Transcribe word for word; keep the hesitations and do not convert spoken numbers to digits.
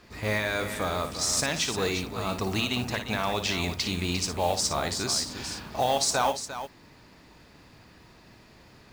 have uh, essentially uh, the leading technology in T Vs of all sizes, all cell